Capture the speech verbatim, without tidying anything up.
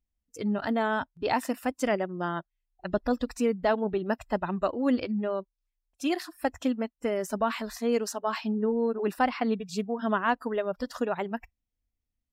إنه أنا بآخر فترة لما بطلتوا كتير تداوموا بالمكتب عم بقول إنه كتير خفت كلمة صباح الخير وصباح النور والفرحة اللي بتجيبوها معاكم لما بتدخلوا على المكتب.